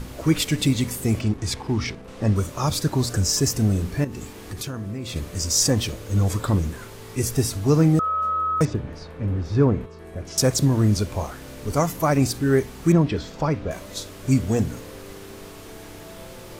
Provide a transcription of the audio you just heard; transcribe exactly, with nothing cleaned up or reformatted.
Quick strategic thinking is crucial, and with obstacles consistently impending, determination is essential in overcoming them. It's this willingness, decisiveness, and resilience that sets Marines apart. With our fighting spirit, we don't just fight battles, we win them.